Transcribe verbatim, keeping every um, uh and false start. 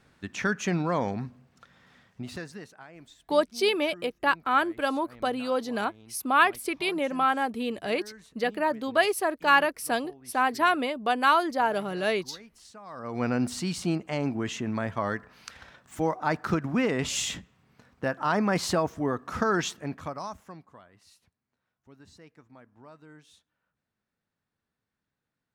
कोच्चि मे एकटा आन प्रमुख परियोजना स्मार्ट सिटी निर्माणाधीन अछि जकरा दुबई सरकारक संग साझामे बनाओल जा रहल अछि। That I myself were accursed and cut off from Christ for the sake of my brothers